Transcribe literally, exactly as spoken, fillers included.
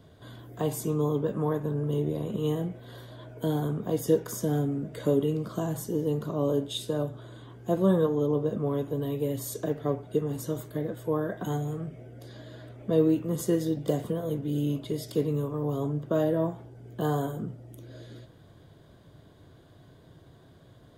I seem a little bit more than maybe I am. Um, I took some coding classes in college, so I've learned a little bit more than I guess I probably give myself credit for. Um, my weaknesses would definitely be just getting overwhelmed by it all. Um,